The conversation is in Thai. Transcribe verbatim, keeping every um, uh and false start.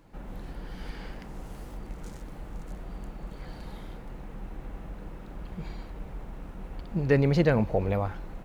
เดือนนี้ไม่ใช่เดือนของผมเลยว่ะ